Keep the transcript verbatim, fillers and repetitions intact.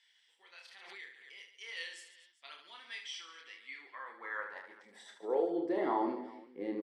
Well, that's kind of weird. It is, but I want to make sure that you are aware that if you scroll down in